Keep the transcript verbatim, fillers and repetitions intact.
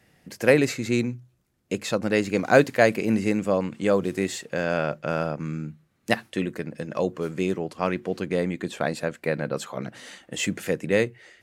de trailers gezien. Ik zat naar deze game uit te kijken in de zin van, yo, dit is uh, um, ja, natuurlijk een, een open wereld Harry Potter game. Je kunt Zwijncijfer kennen, dat is gewoon een, een super vet idee.